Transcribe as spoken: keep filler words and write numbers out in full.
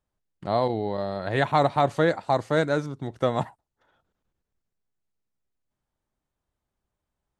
او هي حر حرفيا حرفيا أزمة مجتمع.